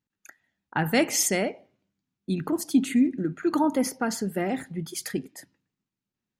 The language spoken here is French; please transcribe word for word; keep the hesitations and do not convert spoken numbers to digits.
Avec ses il constitue le plus grand espace vert du district.